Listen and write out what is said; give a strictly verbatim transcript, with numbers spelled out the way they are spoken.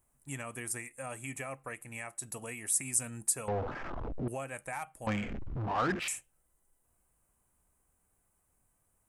you know, there's a, a huge outbreak and you have to delay your season till what at that point, March?